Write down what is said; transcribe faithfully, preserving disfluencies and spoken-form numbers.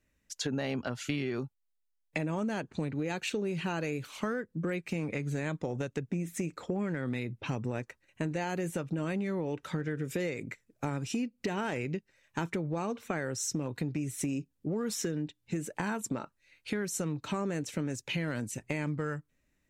to name a few. And on that point, we actually had a heartbreaking example that the B C coroner made public, and that is of nine-year-old Carter Vig. Uh, he died after wildfire smoke in B C worsened his asthma. Here are some comments from his parents, Amber.